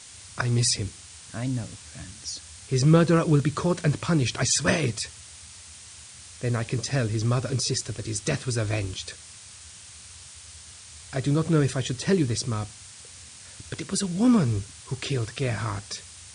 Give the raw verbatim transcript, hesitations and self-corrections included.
I miss him. I know, Franz. His murderer will be caught and punished, I swear it. Then I can tell his mother and sister that his death was avenged. I do not know if I should tell you this, Ma, but it was a woman who killed Gerhard.